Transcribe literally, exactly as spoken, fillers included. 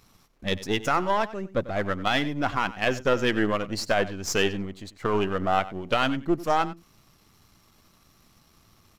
It's, it's unlikely, but they remain in the hunt, as does everyone at this stage of the season, which is truly remarkable. Damon, good fun.